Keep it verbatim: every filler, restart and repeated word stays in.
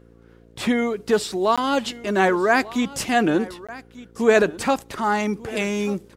to dislodge an Iraqi tenant who had a tough time paying